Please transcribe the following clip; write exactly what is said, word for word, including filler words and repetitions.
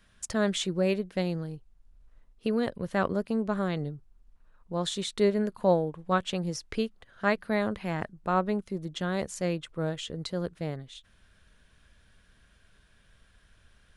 This time she waited vainly. He went without looking behind him, while she stood in the cold, watching his peaked, high-crowned hat bobbing through the giant sagebrush until it vanished.